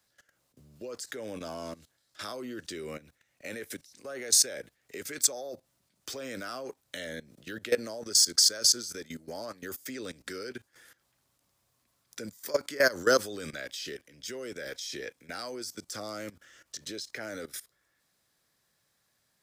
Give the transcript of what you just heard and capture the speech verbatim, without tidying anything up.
what's going on, how you're doing, and if it's, like I said, if it's all playing out and you're getting all the successes that you want and you're feeling good, then fuck yeah, revel in that shit. Enjoy that shit. Now is the time to just kind of